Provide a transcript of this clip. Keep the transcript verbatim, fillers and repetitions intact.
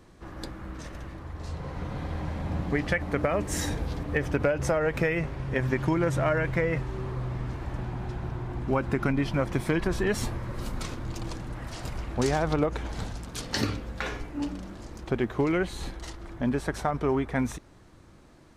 We checked the belts, if the belts are okay, if the coolers are okay, what the condition of the filters is. We have a look to the coolers. In this example we can see